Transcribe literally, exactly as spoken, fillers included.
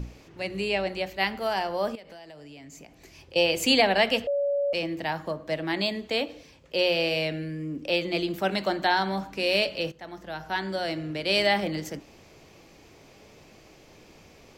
Buen día, buen día Franco, a vos y a toda la audiencia. Eh, sí, la verdad que estoy en trabajo permanente. Eh, en el informe contábamos que estamos trabajando en veredas, en el sector